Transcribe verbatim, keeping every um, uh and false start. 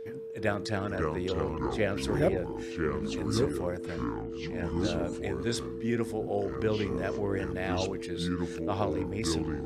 downtown at downtown the old Chancery and, and, and so forth. And, and uh, in this beautiful old building that we're in now, which is the Holly Mason